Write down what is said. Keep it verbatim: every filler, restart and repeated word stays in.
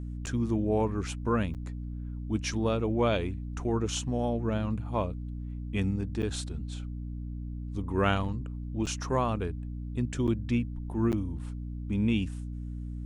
to the water's brink, which led away toward a small round hut in the distance. The ground was trodden into a deep groove beneath